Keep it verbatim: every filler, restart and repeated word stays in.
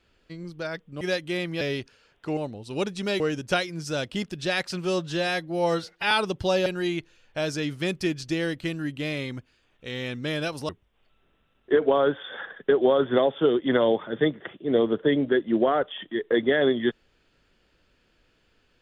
back that game yeah normal. So what did you make where the Titans uh, keep the Jacksonville Jaguars out of the play? Henry has a vintage Derrick Henry game, and man, that was like it was it was and also, you know, I think, you know, the thing that you watch again and you